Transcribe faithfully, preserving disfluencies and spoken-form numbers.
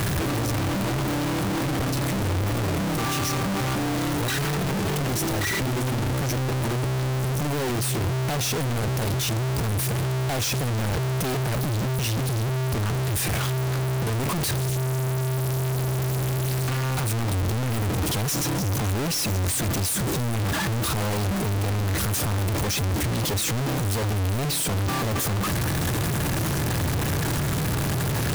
H M A Taiji point F R H M A T A I J I point F R. Bonne écoute. Avant de démarrer le podcast, vous pouvez, si vous souhaitez soutenir mon travail et également grâce à les prochaines publications, vous abonner sur la plateforme.